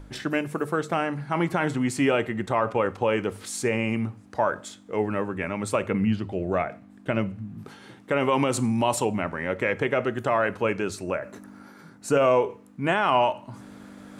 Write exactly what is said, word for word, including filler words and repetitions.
instrument for the first time, how many times do we see like a guitar player play the same parts over and over again, almost like a musical rut, kind of, kind of almost muscle memory. Okay, I pick up a guitar, I play this lick. So now